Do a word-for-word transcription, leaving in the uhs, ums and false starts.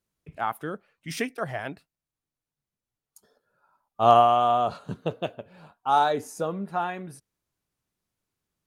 after? Do you shake their hand? Uh, I sometimes